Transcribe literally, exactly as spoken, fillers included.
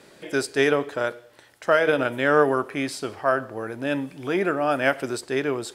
This dado cut, try it on a narrower piece of hardboard, and then later on, after this dado is